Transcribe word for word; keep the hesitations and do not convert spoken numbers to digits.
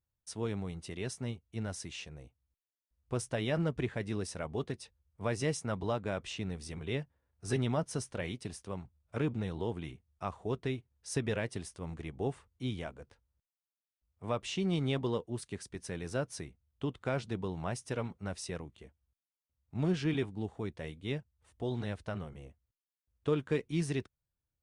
своему интересной и насыщенной. Постоянно приходилось работать, возясь на благо общины в земле, заниматься строительством, рыбной ловлей, охотой, собирательством грибов и ягод. В общине не было узких специализаций, тут каждый был мастером на все руки. Мы жили в глухой тайге, в полной автономии. Только изредка